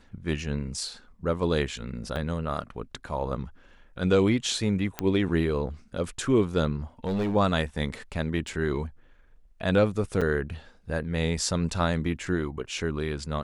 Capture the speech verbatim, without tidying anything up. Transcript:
visions, revelations, I know not what to call them, and though each seemed equally real, of two of them only one, I think, can be true, and of the third, that may sometime be true, but surely is not